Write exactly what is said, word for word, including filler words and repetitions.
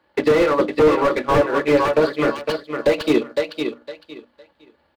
Good day, and I'll be doing working hard for you as a customer. Thank you. Thank you. Thank you. Thank you.